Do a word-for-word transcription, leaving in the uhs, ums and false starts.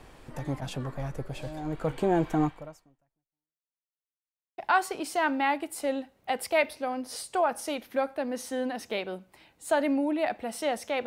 Technikásabbak a játékosok. Amikor kimentem, akkor azt mondták. Også især mærke til, at skabslågen stort set flugter med siden af skabet. Så er det muligt at placere skabet